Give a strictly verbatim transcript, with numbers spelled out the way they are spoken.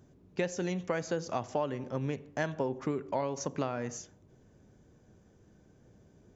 Gasoline prices are falling amid ample crude oil supplies.